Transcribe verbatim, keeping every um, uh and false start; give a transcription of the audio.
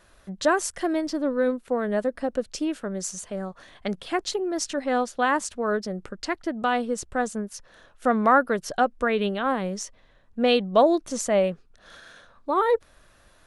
just come into the room for another cup of tea for Missus Hale, and catching Mister Hale's last words and protected by his presence from Margaret's upbraiding eyes, made bold to say, "Why,